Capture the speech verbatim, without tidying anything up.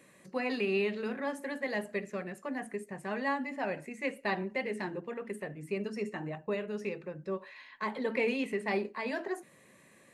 Puede leer los rostros de las personas con las que estás hablando y saber si se están interesando por lo que estás diciendo, si están de acuerdo, si de pronto, ah, lo que dices, hay, hay otras